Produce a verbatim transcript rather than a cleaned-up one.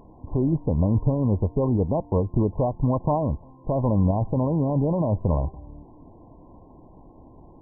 Chase and maintain his affiliate network to attract more clients, traveling nationally and internationally.